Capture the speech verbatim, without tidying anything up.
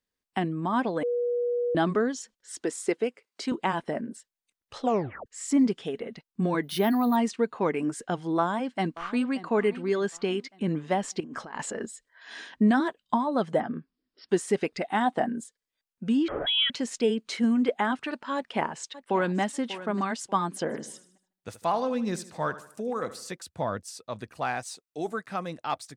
and modeling numbers specific to Athens. Plural. Syndicated, more generalized recordings of live and pre-recorded real estate investing classes. Not all of them specific to Athens. Be sure to stay tuned after the podcast for a message from our sponsors. The following is part four of six parts of the class Overcoming Obstacles